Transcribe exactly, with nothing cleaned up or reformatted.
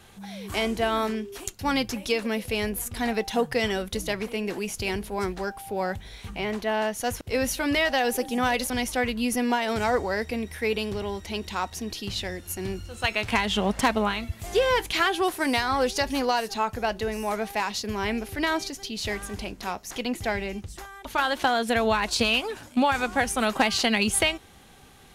And um, just wanted to give my fans kind of a token of just everything that we stand for and work for. And uh, so that's, it was from there that I was like, you know, I just when I started using my own artwork and creating little tank tops and t-shirts. And so it's like a casual type of line? Yeah, it's casual for now. There's definitely a lot of talk about doing more of a fashion line, but for now it's just t-shirts and tank tops, getting started. For all the fellas that are watching, more of a personal question, are you single?